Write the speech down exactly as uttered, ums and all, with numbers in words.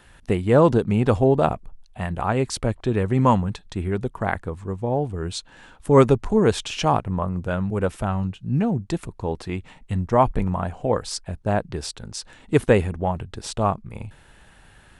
They yelled at me to hold up, and I expected every moment to hear the crack of revolvers, for the poorest shot among them would have found no difficulty in dropping my horse at that distance, if they had wanted to stop me.